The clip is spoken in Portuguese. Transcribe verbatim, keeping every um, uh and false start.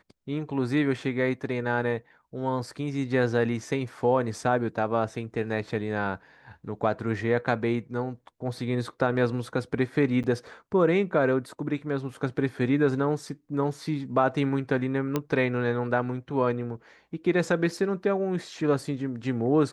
Inclusive, eu cheguei a treinar, né, uns quinze dias ali sem fone, sabe? Eu tava sem internet ali na, no quatro G, acabei não conseguindo escutar minhas músicas preferidas. Porém, cara, eu descobri que minhas músicas preferidas não se, não se batem muito ali, né, no treino, né? Não dá muito ânimo. E queria saber se não tem algum estilo assim de, de música